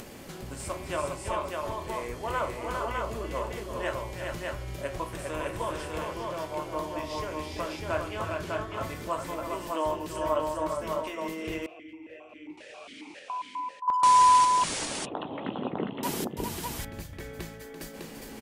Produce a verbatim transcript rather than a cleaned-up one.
sortir, sortir, et voilà, voilà, voilà, merde, merde, merde, et professeur, moi, je vais entendre des chiens, des chiens italiens, avec poissons, poissons, poissons, poissons,